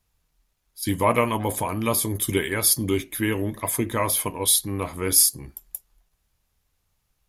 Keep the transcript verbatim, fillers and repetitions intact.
Sie war dann aber Veranlassung zu der ersten Durchquerung Afrikas von Osten nach Westen.